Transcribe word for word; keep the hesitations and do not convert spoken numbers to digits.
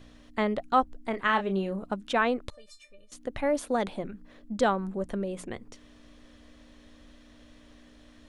and up an avenue of giant place trees the Paris led him, dumb with amazement.